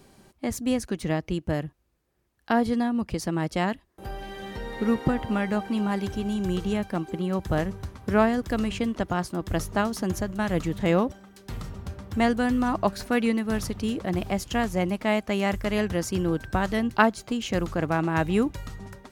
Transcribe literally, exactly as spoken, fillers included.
SBS Gujarati પર આજના મુખ્ય સમાચાર. રૂપર્ટ મર્ડોકની માલિકીની મીડિયા કંપનીઓ પર રોયલ કમિશન તપાસનો પ્રસ્તાવ સંસદમાં રજૂ થયો. મેલબર્નમાં ઓક્સફર્ડ યુનિવર્સિટી અને એસ્ટ્રાઝેનેકાએ તૈયાર કરેલ રસીનું ઉત્પાદન આજથી શરૂ કરવામાં આવ્યું.